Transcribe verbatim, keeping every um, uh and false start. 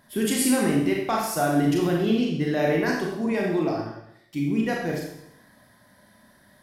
Successivamente passa alle giovanili della Renato Curiangolana, che guida per